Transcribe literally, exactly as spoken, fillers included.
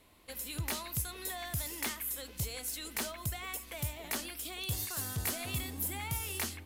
If you want some love, and I suggest you go back there where you came from. Day to day,